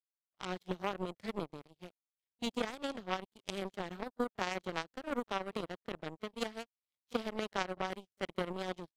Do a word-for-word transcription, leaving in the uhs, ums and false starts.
आज लाहौर में धरने दे रही है। पीटीआई ने लाहौर की अहम चौराहों को टायर जलाकर और रुकावटें रखकर बंद कर दिया है। शहर में कारोबारी सरगर्मियां जो